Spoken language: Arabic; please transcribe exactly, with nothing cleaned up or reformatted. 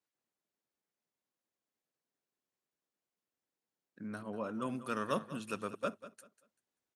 إن هو قال لهم جرارات مش دبابات؟